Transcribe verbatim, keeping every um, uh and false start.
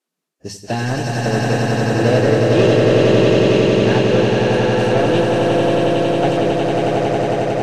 stands for the letter A.